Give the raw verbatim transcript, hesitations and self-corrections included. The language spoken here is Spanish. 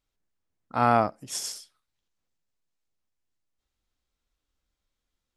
Ah, is-